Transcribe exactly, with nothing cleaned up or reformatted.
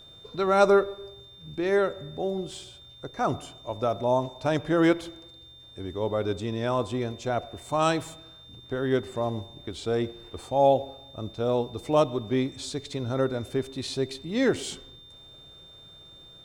the rather bare bones account of that long time period. If we go by the genealogy in chapter five, the period from, you could say, the fall until the flood would be sixteen fifty-six years.